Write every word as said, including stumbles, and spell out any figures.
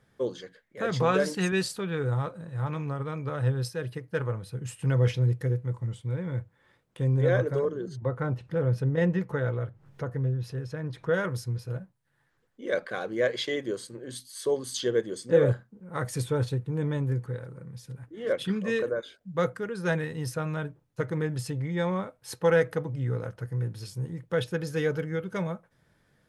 olacak. Yani Tabii bazısı şimdiden hevesli oluyor. Ha- hanımlardan daha hevesli erkekler var mesela. Üstüne başına dikkat etme konusunda değil mi? Kendine yani bakan doğru diyorsun. bakan tipler var. Mesela mendil koyarlar takım elbiseye. Sen hiç koyar mısın mesela? Yok abi ya şey diyorsun üst sol üst cebe diyorsun değil Evet, mi? aksesuar şeklinde mendil koyarlar mesela. Yok o Şimdi kadar. bakıyoruz da hani insanlar takım elbise giyiyor ama spor ayakkabı giyiyorlar takım elbisesine. İlk başta biz de yadırgıyorduk ama